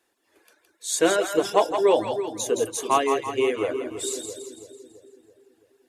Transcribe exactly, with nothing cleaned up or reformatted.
Serve the hot rum to the tired heroes.